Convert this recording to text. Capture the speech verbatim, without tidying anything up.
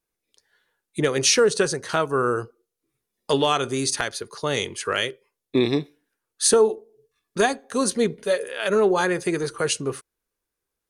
you know, insurance doesn't cover a lot of these types of claims, right? Mm-hmm. So that goes me, that, I don't know why I didn't think of this question before.